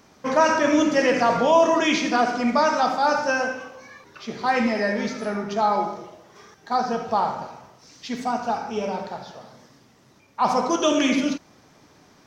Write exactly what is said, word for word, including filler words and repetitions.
urcat pe muntele Taborului și s-a schimbat la față și hainele lui străluceau ca zăpada și fața era ca soare. A făcut Domnul Iisus